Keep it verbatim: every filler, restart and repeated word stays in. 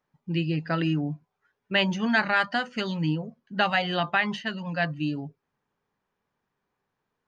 digué Caliu. Menys una rata fer el niu davall la panxa d'un gat viu.